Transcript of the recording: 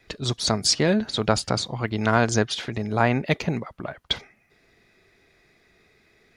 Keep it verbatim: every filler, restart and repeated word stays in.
substanziell, sodass das Original selbst für den Laien erkennbar bleibt.